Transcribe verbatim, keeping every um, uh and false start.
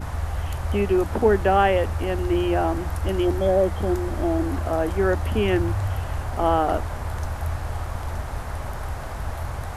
due to a poor diet in the um, in the American and uh, European uh,